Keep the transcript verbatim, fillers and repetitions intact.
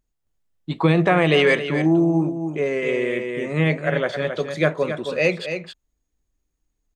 Y cuéntame, Leiber, ¿tú eh, tienes relaciones tóxicas con tus ex?